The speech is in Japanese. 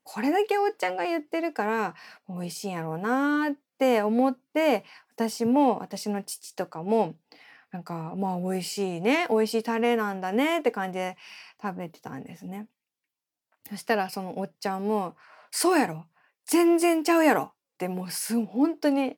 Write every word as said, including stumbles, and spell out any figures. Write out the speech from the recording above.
これだけおっちゃんが言ってるから美味しいんやろうなって思って、私も私の父とかもなんかまあ美味しいね、美味しいタレなんだねって感じで食べてたんですね。そしたらそのおっちゃんもそうやろ、全然ちゃうやろってもうす本当に